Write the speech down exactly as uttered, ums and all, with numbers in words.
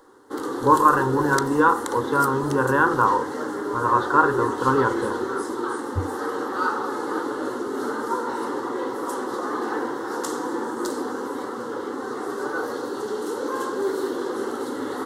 Bosgarren gune handia Ozeano Indiarrean dago, Madagaskar eta Australia artean.